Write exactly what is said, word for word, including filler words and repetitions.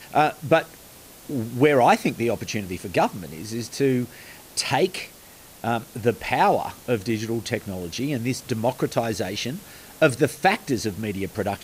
Uh, but where I think the opportunity for government is, is to take um, the power of digital technology and this democratisation of the factors of media production